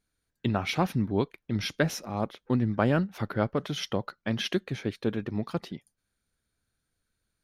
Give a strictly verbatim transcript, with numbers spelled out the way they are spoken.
In Aschaffenburg, im Spessart und in Bayern verkörperte Stock ein Stück Geschichte der Demokratie.